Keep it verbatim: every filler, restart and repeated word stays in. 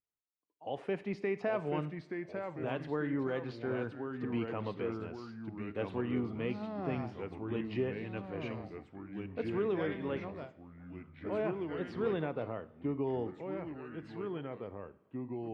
All fifty states have All fifty one. States have one. That's where you register where you to become a business. Become that's where you make ah, things that's legit and official. That's, legit. that's really where you like. Oh yeah, it's really not that hard. Google. Oh yeah, it's really not that hard. Google.